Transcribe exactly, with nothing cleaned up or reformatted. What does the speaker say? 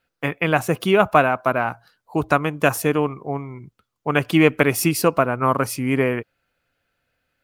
en, en las esquivas para, para justamente hacer un, un, un esquive preciso para no recibir el,